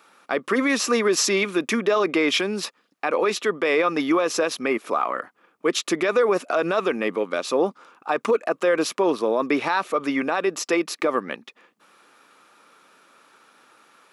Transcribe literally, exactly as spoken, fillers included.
I previously received the two delegations at Oyster Bay on the U S S Mayflower, which, together with another naval vessel, I put at their disposal on behalf of the United States government